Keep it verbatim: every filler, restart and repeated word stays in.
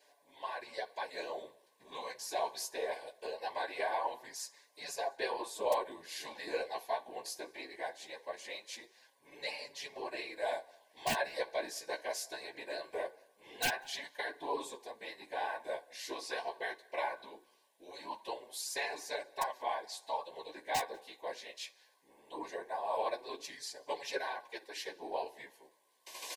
Maria Paião, Lourdes Alves Terra, Ana Maria Alves, Isabel Osório, Juliana Fagundes, também ligadinha com a gente, Neide Moreira, Maria Aparecida Castanha Miranda, Nadir Cardoso, também ligada, José Roberto Prado, Wilton César Tavares, todo mundo ligado aqui com a gente no Jornal A Hora da Notícia. Vamos girar, porque chegou ao vivo.